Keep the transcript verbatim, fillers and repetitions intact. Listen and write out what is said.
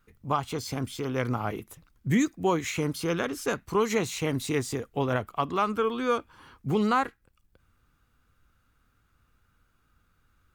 bahçe şemsiyelerine ait. Büyük boy şemsiyeler ise proje şemsiyesi olarak adlandırılıyor. Bunlar